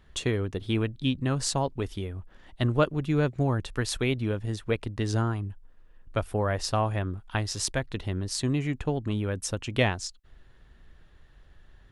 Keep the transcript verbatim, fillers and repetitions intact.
Two, that he would eat no salt with you. And what would you have more to persuade you of his wicked design? Before I saw him, I suspected him as soon as you told me you had such a guest.